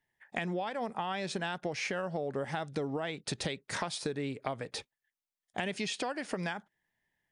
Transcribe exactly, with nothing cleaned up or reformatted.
And why don't I, as an Apple shareholder, have the right to take custody of it? And if you started from that